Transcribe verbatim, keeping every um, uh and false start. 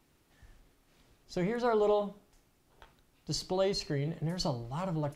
So here's our little display screen, and there's a lot of electronics